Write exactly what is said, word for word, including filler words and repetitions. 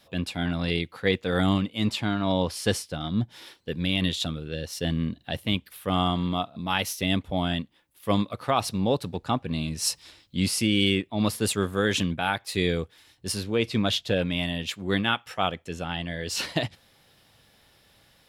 internally, create their own internal system that manage some of this. And I think from my standpoint, from across multiple companies, you see almost this reversion back to, this is way too much to manage. We're not product designers.